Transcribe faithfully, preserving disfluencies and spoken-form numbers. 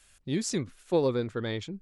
You seem full of information.